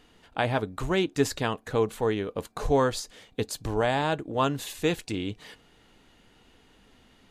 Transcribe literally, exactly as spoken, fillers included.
I have a great discount code for you. Of course, it's Brad one fifty.